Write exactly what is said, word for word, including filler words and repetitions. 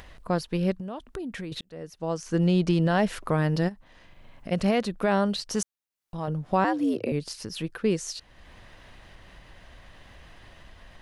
Crosby had not been treated as was the needy knife grinder, and had ground to sit on while he urged his request.